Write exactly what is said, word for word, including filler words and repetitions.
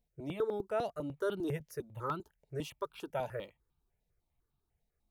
नियमों का अंतर्निहित सिद्धांत निष्पक्षता है।